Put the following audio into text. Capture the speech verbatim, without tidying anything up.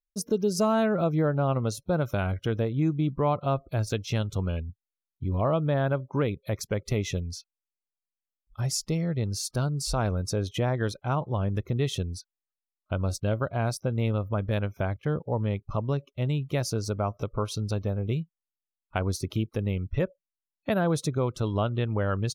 It is the desire of your anonymous benefactor that you be brought up as a gentleman. You are a man of great expectations." I stared in stunned silence as Jaggers outlined the conditions. I must never ask the name of my benefactor or make public any guesses about the person's identity. I was to keep the name Pip, and I was to go to London where Mister